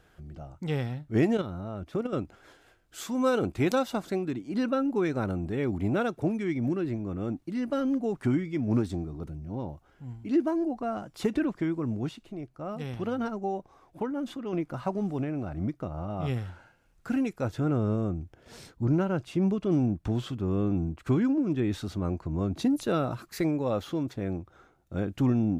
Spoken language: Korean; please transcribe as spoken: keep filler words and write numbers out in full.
합니다. 예. 왜냐? 저는 수많은 대다수 학생들이 일반고에 가는데 우리나라 공교육이 무너진 거는 일반고 교육이 무너진 거거든요. 음. 일반고가 제대로 교육을 못 시키니까 예. 불안하고 혼란스러우니까 학원 보내는 거 아닙니까? 예. 그러니까 저는 우리나라 진보든 보수든 교육 문제에 있어서만큼은 진짜 학생과 수험생 둘